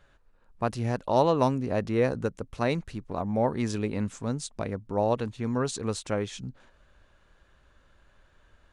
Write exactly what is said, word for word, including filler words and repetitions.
But he had all along the idea that the plain people are more easily influenced by a broad and humorous illustration